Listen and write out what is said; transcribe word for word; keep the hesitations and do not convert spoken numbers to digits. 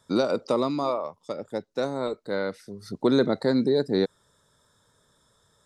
لا، طالما خ- خدتها ك... في في كل مكان ديت هي